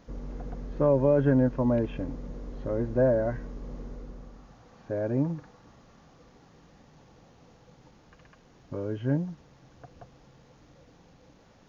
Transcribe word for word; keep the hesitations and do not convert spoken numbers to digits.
So version information, so it's there, setting, version,